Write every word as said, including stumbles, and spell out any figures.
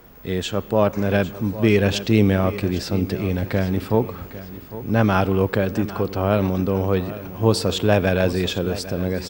és a partnere Béres Tímea, aki viszont énekelni fog. Nem árulok el titkot, ha elmondom, hogy hosszas levelezés előzte meg ezt